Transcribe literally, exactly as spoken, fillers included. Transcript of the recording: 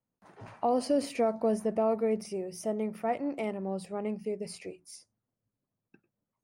Also struck was the Belgrade Zoo, sending frightened animals running through the streets.